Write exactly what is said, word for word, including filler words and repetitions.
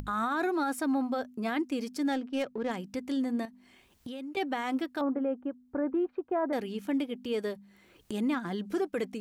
ആറ് മാസം മുമ്പ് ഞാൻ തിരിച്ചു നൽകിയ ഒരു ഐറ്റത്തിൽ നിന്ന് എൻറെ ബാങ്ക് അക്കൗണ്ടിലേക്ക് പ്രതീക്ഷിക്കാതെ റീഫണ്ട് കിട്ടിയത് എന്നെ അത്ഭുതപ്പെടുത്തി.